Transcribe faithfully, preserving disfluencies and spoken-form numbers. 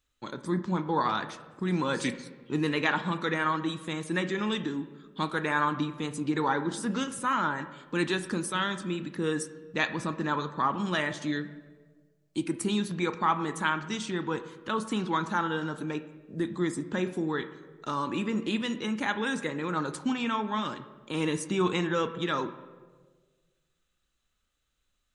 a three-point barrage, pretty much. And then they got to hunker down on defense, and they generally do hunker down on defense and get it right, which is a good sign. But it just concerns me because that was something that was a problem last year. It continues to be a problem at times this year, but those teams weren't talented enough to make the Grizzlies pay for it. Um, even even in Cavaliers game, they went on a twenty and oh run, and it still ended up, you know,